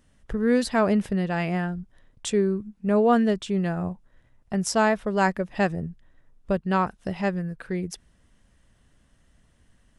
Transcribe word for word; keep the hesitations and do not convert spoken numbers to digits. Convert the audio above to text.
Peruse how infinite I am, true, no one that you know, and sigh for lack of heaven, but not the heaven the creeds